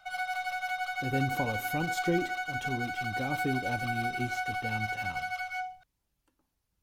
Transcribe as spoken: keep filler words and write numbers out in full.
They then follow Front Street until reaching Garfield Avenue east of downtown.